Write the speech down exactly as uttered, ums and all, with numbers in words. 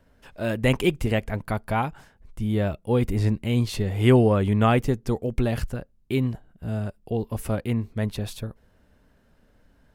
Uh, denk ik direct aan Kaká, die uh, ooit in zijn eentje heel uh, United erop legde in, uh, of, uh, in Manchester.